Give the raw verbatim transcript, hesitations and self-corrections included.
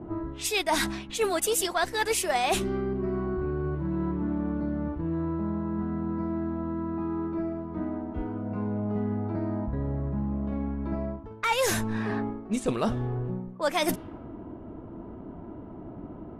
是的，是母亲喜欢喝的水。哎呦！你怎么了？我看看。